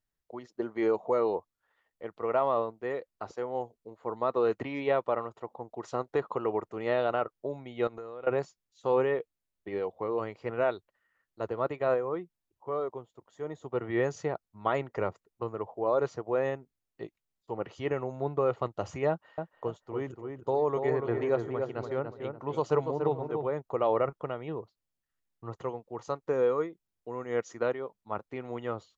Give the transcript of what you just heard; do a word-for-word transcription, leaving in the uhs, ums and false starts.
Quiz del videojuego, el programa donde hacemos un formato de trivia para nuestros concursantes con la oportunidad de ganar un millón de dólares sobre videojuegos en general. La temática de hoy, juego de construcción y supervivencia Minecraft, donde los jugadores se pueden eh, sumergir en un mundo de fantasía, construir, construir todo lo que todo les diga su imaginación, imaginación e incluso hacer mundos donde pueden colaborar con amigos. Nuestro concursante de hoy, un universitario, Martín Muñoz.